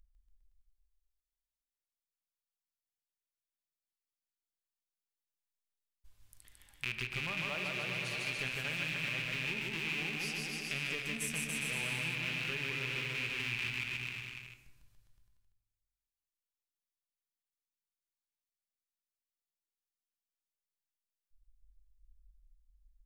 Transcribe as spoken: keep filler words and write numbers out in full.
With the command right button, you can find and remove the and get instantly going very well.